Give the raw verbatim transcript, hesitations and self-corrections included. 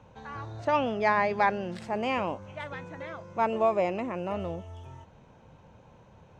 ช่องยายวันชาแนลยายวันชาแนลวันวอแหวนไม่หันนอหนู